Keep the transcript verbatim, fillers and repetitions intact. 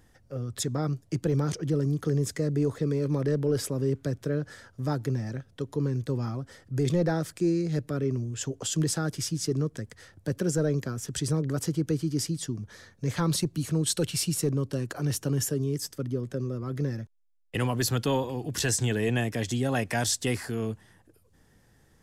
Třeba i primář oddělení klinické biochemie v Mladé Boleslavi Petr Wagner to komentoval. Běžné dávky heparinů jsou osmdesát tisíc jednotek. Petr Zelenka se přiznal k dvaceti pěti tisícům. Nechám si píchnout sto tisíc jednotek a nestane se nic, tvrdil tenhle Wagner. Jenom aby jsme to upřesnili, ne každý je lékař, těch